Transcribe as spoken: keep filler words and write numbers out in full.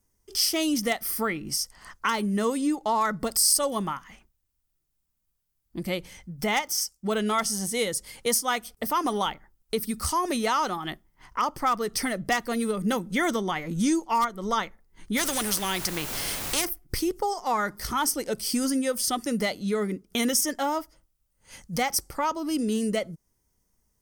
Change that phrase. I know you are, but so am I. Okay, that's what a narcissist is. It's like if I'm a liar, if you call me out on it, I'll probably turn it back on you. No, you're the liar. You are the liar. You're the one who's lying to me. If people are constantly accusing you of something that you're innocent of, that's probably mean that